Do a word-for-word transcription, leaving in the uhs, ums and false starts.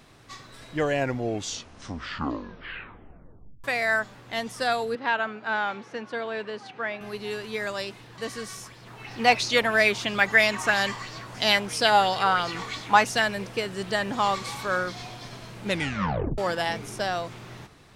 your animals for shows. Fair, and so we've had them um, since earlier this spring. We do it yearly. This is next generation, my grandson, and so um, my son and kids have done hogs for maybe before that. So